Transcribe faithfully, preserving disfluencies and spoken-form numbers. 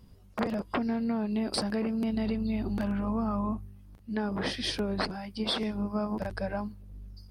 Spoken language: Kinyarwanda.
kubera ko na none usanga rimwe na rimwe umusaruro wawo nta bushishozi buhagije buba bugaragaramo